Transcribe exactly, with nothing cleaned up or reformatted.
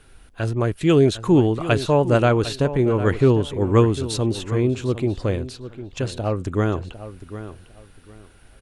As my feelings cooled, I saw that I was stepping over hills or rows of some strange-looking plants just out of the ground.